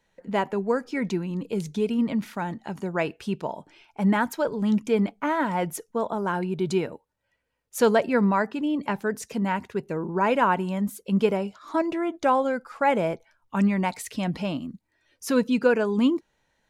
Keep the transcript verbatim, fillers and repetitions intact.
that the work you're doing is getting in front of the right people. And that's what LinkedIn ads will allow you to do. So let your marketing efforts connect with the right audience and get a one hundred dollars credit on your next campaign. So if you go to link